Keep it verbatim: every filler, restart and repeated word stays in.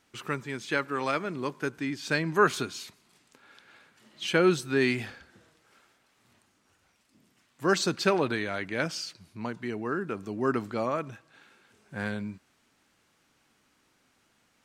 First Corinthians chapter eleven looked at these same verses. It shows the versatility, I guess, might be a word, of the Word of God. And